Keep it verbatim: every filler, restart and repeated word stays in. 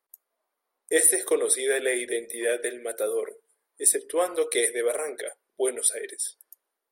Es desconocida la identidad del matador, exceptuando que es de Barranca, Buenos Aires.